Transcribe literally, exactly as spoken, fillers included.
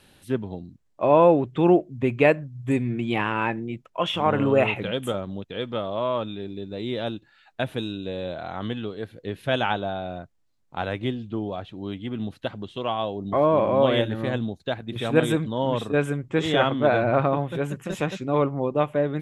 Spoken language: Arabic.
سيبهم. اه وطرق بجد م- يعني تقشعر الواحد. متعبة متعبة، اه اللي اللي يلاقيه قال قافل، آه، عامل له إف- اقفال على على جلده، عش- ويجيب المفتاح بسرعة، والمف... اه اه والمية يعني اللي فيها ما- المفتاح دي فيها مش مية لازم مش نار. لازم ايه يا تشرح عم بقى. ده؟ اه مش لازم تشرح عشان هو الموضوع فاهم